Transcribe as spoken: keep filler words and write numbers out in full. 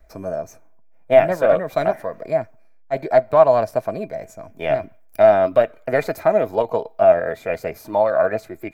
some of those. Yeah, I never, so, I never signed uh, up for it, but yeah. I do, I bought a lot of stuff on eBay, so. Yeah. yeah. Um, but there's a ton of local, or should I say, smaller artists we feature